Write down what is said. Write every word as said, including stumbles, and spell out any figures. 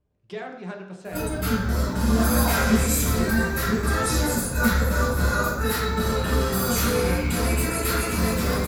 Guarantee one hundred percent.